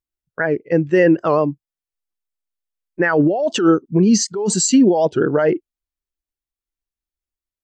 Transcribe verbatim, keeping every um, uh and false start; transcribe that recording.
right? And then um, now Walter, when he goes to see Walter, right,